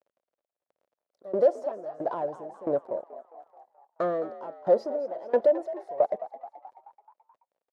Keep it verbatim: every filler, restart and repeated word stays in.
And this time around, I was in Singapore. And I posted the event, and I've done this before.